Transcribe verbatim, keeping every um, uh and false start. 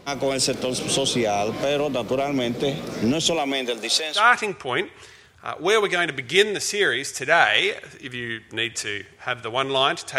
Con el sector social, pero naturalmente no es solamente el disenso. Starting point, uh, where we're going to begin the series today, if you need to have the one line to take